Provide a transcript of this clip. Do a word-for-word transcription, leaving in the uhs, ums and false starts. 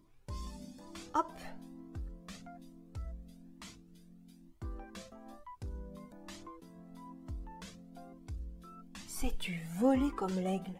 Hop. Sais-tu voler comme l'aigle?